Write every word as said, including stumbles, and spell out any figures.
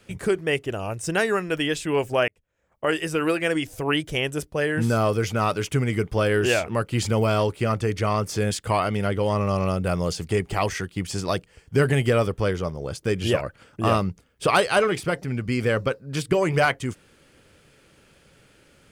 he could make it on. So now you run into the issue of, like, or is there really going to be three Kansas players? No, there's not. There's too many good players. Yeah. Marquise Noel, Keontae Johnson. I mean, I go on and on and on down the list. If Gabe Kalsher keeps his, like, they're going to get other players on the list. They just yeah. are. Yeah. Um, so I, I don't expect him to be there. But just going back to